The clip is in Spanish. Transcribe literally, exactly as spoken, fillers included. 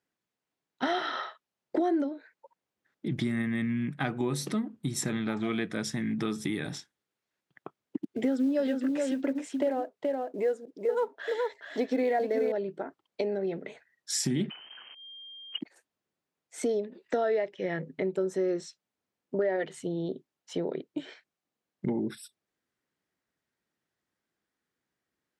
¡Ah! ¿Cuándo? Y vienen en agosto y salen las boletas en dos días. Dios mío, yo creo que sí, porque sí, pero, pero, Dios, Dios, yo quiero ir al de Dua Lipa en noviembre. ¿Sí? Sí, todavía quedan, entonces voy a ver si, si voy. Uf.